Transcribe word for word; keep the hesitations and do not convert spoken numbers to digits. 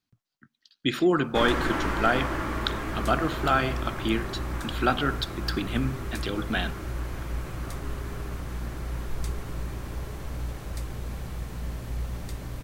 Before the boy could reply, a butterfly appeared and fluttered between him and the old man.